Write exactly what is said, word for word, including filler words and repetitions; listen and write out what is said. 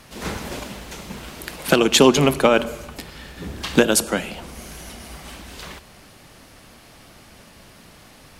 Fellow children of God, let us pray.